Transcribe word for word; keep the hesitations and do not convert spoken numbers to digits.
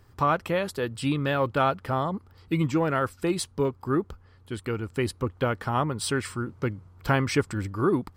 podcast at gmail dot com. You can join our Facebook group. Just go to facebook dot com and search for the Time Shifters group.